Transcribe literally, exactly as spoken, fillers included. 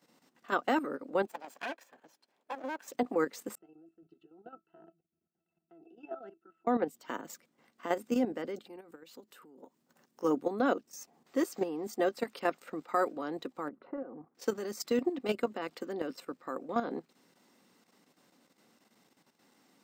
However, once it is accessed, it looks and works the same as the digital notepad. An E L A performance task has the embedded universal tool, Global Notes. This means notes are kept from Part one to Part two, so that a student may go back to the notes for Part one